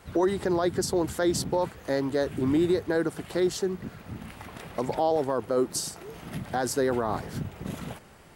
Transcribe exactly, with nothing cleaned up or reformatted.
or you can like us on Facebook and get immediate notification of all of our boats as they arrive.